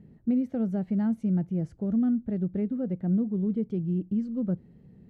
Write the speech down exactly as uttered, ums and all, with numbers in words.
Министерот за финансии Матијас Корман предупредува дека многу луѓе ќе ги изгубат